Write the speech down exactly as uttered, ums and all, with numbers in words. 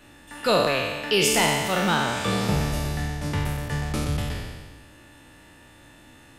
COPE está informado.